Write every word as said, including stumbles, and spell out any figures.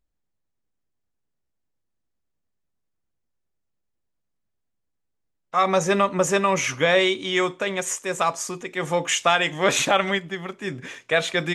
Ah, mas eu não, mas eu não joguei e eu tenho a certeza absoluta que eu vou gostar e que vou achar muito divertido. Queres que eu diga